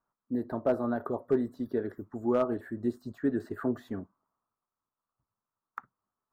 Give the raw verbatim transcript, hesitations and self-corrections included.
N'étant pas en accord politique avec le pouvoir, il fut destitué de ses fonctions.